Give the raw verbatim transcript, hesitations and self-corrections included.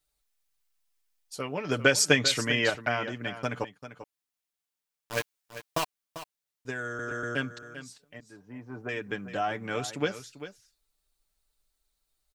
So one of the best things for me I found, even in clinical, their symptoms and diseases they had been diagnosed with.